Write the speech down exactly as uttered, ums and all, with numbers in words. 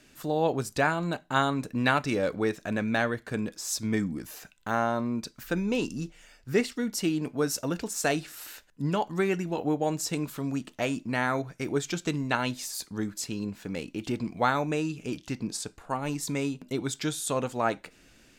floor was Dan and Nadia with an American Smooth. And for me, this routine was a little safe. Not really what we're wanting from week eight now. It was just a nice routine for me. It didn't wow me. It didn't surprise me. It was just sort of like